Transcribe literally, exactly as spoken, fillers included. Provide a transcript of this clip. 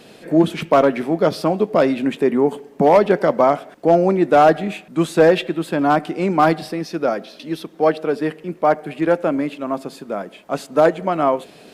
Cursos para a divulgação do país no exterior pode acabar com unidades do SESC e do SENAC em mais de cem cidades. Isso pode trazer impactos diretamente na nossa cidade. A cidade de Manaus